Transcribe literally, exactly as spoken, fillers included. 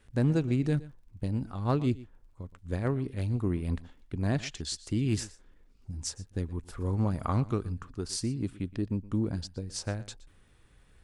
Then the leader, Ben Ali, got very angry and gnashed his teeth and said they would throw my uncle into the sea if he didn't do as they said.